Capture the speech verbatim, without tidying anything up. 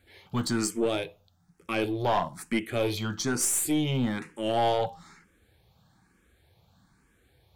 which is what I love, because you're just seeing it all